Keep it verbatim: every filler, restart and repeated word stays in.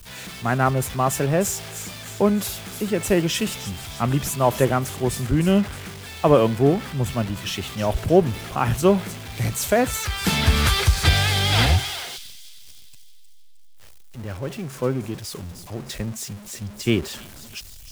Mein Name ist Marcel Hess und ich erzähle Geschichten. Am liebsten auf der ganz großen Bühne, aber irgendwo muss man die Geschichten ja auch proben. Also, let's fest! In der heutigen Folge geht es um Authentizität.